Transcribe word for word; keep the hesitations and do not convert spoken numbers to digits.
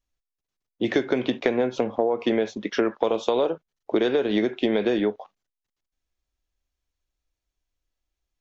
Ике көн киткәннән соң һава көймәсен тикшереп карасалар, күрәләр, егет көймәдә юк.